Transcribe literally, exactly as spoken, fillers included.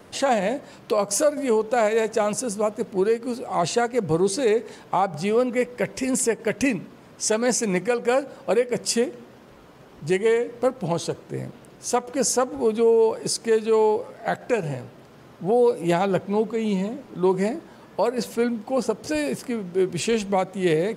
आशा है तो अक्सर ये होता है या चांसेस बात के पूरे की उस आशा के भरोसे आप जीवन के कठिन से कठिन समय से निकलकर और एक अच्छे जगह पर पहुंच सकते हैं। सबके सब वो जो इसके जो एक्टर हैं वो यहाँ लखनऊ के ही हैं लोग हैं और इस फिल्म को सबसे इसकी विशेष बात यह है